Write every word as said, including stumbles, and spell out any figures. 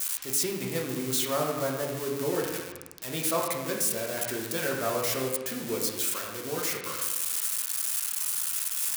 It seemed to him that he was surrounded by men who adored him, and he felt convinced that, after his dinner, Balashov too was his friend and worshipper.